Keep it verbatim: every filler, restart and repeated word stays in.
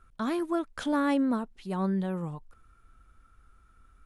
I will climb up yonder rock.